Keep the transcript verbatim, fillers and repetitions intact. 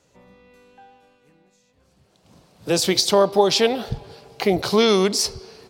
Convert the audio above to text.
This week's Torah portion concludes